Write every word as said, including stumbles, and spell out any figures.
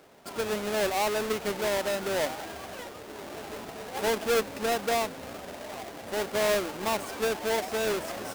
Det spelar ingen roll, alla är lika glada ändå. Folk är uppklädda, folk har masker på sig.